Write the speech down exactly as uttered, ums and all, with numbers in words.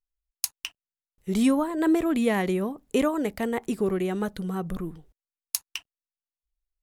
Riũa na mĩrũri yarĩo ĩronekana igũrũ rĩa matu ma buluu.